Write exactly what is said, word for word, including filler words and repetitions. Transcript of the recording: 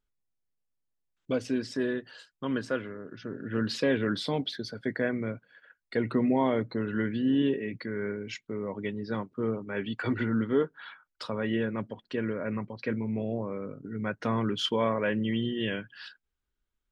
Bah c'est, c'est... Non, mais ça, je, je, je le sais, je le sens, puisque ça fait quand même euh, quelques mois euh, que je le vis et que je peux organiser un peu ma vie comme je le veux. Travailler à n'importe quel, à n'importe quel moment, euh, le matin, le soir, la nuit. euh,